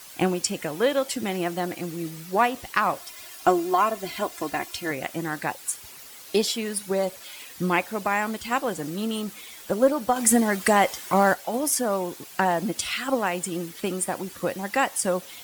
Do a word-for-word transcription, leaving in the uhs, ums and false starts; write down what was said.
and we take a little too many of them and we wipe out a lot of the helpful bacteria in our guts. Issues with microbiome metabolism, meaning the little bugs in our gut are also uh, metabolizing things that we put in our gut. So